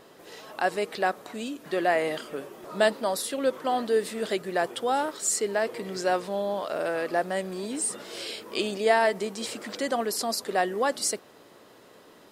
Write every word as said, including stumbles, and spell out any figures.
avec l'appui de l'A R E. Maintenant, sur le plan de vue régulatoire, c'est là que nous avons euh, la mainmise et il y a des difficultés dans le sens que la loi du secteur